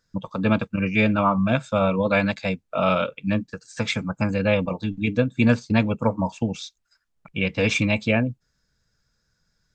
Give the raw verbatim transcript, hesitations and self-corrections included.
متقدمه تكنولوجيا نوعا ما، فالوضع هناك هيبقى ان انت تستكشف مكان زي ده هيبقى لطيف جدا. في ناس هناك بتروح مخصوص يعني تعيش هناك يعني.